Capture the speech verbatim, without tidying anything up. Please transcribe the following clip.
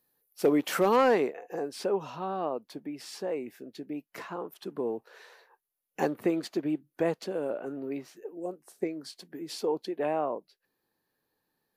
So we try and so hard to be safe and to be comfortable and things to be better, and we want things to be sorted out.